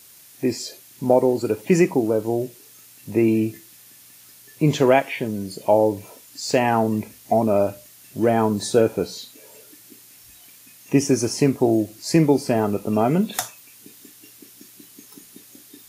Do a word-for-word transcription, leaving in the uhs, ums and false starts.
this models at a physical level the interactions of sound on a round surface. This is a simple cymbal sound at the moment.